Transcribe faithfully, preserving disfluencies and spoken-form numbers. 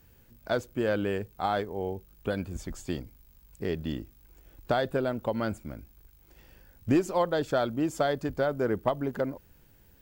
S P L A I O twenty sixteen A D. Title and commencement. This order shall be cited as the Republican